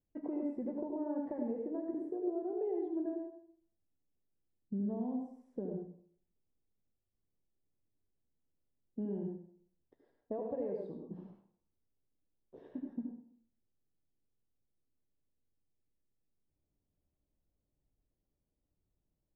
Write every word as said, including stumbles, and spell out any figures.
É conhecida como a caneta emagrecedora mesmo, né? Nossa. Hum, é o preço.